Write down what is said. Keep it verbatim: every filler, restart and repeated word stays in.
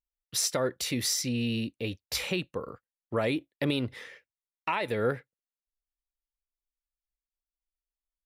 start to see a taper, right? I mean, either